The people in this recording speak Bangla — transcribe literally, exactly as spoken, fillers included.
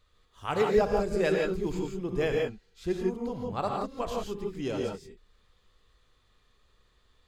হাড়ের ডাক্তার যে অ্যালোপ্যাথি ওষুধগুলো দেন সেগুলোর তো মারাত্মক পার্শ্ব প্রতিক্রিয়া আছে।